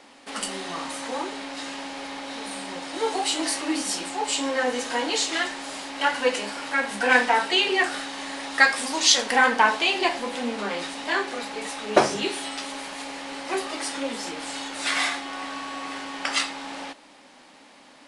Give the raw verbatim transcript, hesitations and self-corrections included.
Масло. Ну, в общем, эксклюзив. В общем, у нас здесь, конечно, как в этих, как в гранд-отелях, как в лучших гранд-отелях, вы понимаете, да? Просто эксклюзив. Просто эксклюзив.